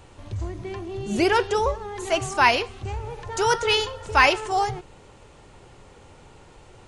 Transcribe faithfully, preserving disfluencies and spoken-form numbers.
zero two six five two three five four